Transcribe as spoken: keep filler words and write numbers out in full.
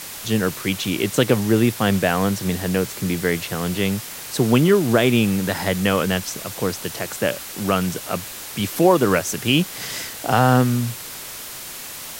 or preachy. It's like a really fine balance. I mean, head notes can be very challenging. So when you're writing the head note, and that's, of course, the text that runs up before the recipe, um,